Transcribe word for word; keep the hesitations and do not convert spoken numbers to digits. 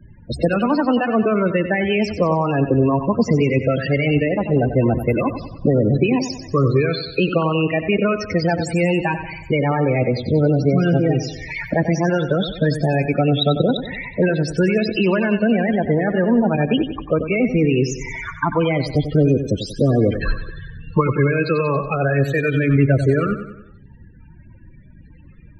Es que nos vamos a contar con todos los detalles con Antonio Monjo, que es el director gerente de la Fundación Barceló. Muy buenos días. Buenos días. Y con Katy Roig, que es la presidenta de la Baleares. Muy buenos días. Buenos días. Gracias a los dos por estar aquí con nosotros en los estudios. Y bueno, Antonio, a ver, la primera pregunta para ti. ¿Por qué decidís apoyar estos proyectos de Mallorca? Bueno, primero de todo, agradeceros la invitación.